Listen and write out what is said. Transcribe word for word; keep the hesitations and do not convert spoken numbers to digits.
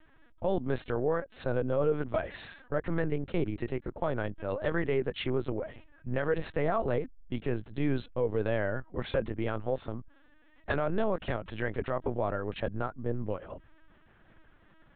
Old Mister Warrett sent a note of advice, recommending Katie to take a quinine pill every day that she was away, never to stay out late, because the dews over there were said to be unwholesome, and on no account to drink a drop of water which had not been boiled.